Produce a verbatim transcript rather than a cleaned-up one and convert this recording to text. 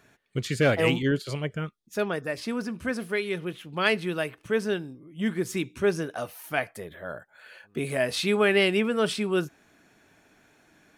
What'd she say, like and, eight years or something like that? Something like that. She was in prison for eight years, which, mind you, like prison, you could see prison affected her because she went in, even though she was